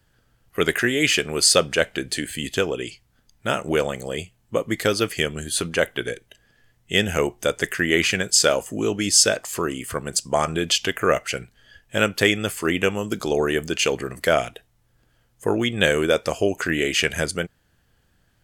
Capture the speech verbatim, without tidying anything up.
For the creation was subjected to futility, not willingly, but because of him who subjected it, in hope that the creation itself will be set free from its bondage to corruption, and obtain the freedom of the glory of the children of God. For we know that the whole creation has been